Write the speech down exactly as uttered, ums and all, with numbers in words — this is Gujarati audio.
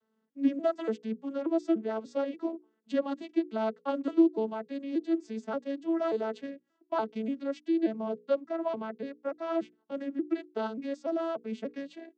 નિમ્ન દ્રષ્ટિ પુનર્વસન વ્યાવસાયિકો, જેમાંથી કેટલાક અંધ લોકો માટેની એજન્સી સાથે જોડાયેલા છે, બાકીની દ્રષ્ટિને મહત્તમ કરવા માટે પ્રકાશ અને વિપરીતતા અંગે સલાહ આપી શકે છે.